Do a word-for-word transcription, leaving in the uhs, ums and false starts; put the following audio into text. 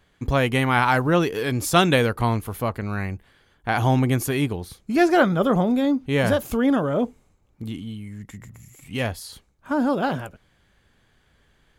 and play a game. I, I really and Sunday they're calling for fucking rain at home against the Eagles. You guys got another home game? Yeah. Is that three in a row? Y- y- yes. How the hell did that happen?